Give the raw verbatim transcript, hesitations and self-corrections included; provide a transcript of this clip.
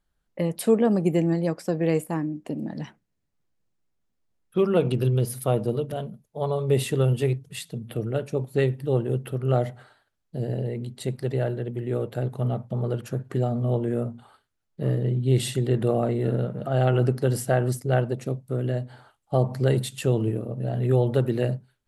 E, turla mı gidilmeli yoksa bireysel mi gidilmeli? Turla gidilmesi faydalı. Ben on on beş yıl önce gitmiştim turla. Çok zevkli oluyor. Turlar e, gidecekleri yerleri biliyor. Otel konaklamaları çok planlı oluyor. E, yeşili, doğayı ayarladıkları servisler de çok böyle halkla iç içe oluyor. Yani yolda bile